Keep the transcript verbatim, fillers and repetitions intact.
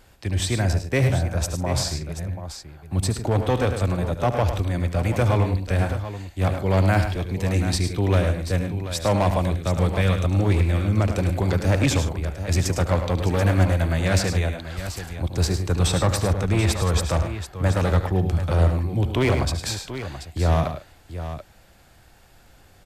sinänsä tehdään tästä massiivinen, mutta sitten kun on toteuttanut niitä tapahtumia, mitä on itse halunnut tehdä, ja kun ollaan nähty, että miten ihmisiä tulee ja miten sitä omaa faniuttaa voi peilata muihin, niin on ymmärtänyt, kuinka tehdä isompia. Ja sitten sitä kautta on tullut enemmän ja enemmän jäseniä. Mutta sitten tuossa kaksituhattaviisitoista Metallica Club ähm, muuttui ilmaiseksi. Ja